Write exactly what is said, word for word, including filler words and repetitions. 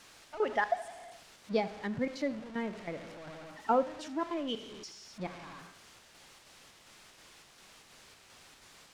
Oh, it does? Yes, I'm pretty sure you and I have tried it before. Oh, that's right. Yeah.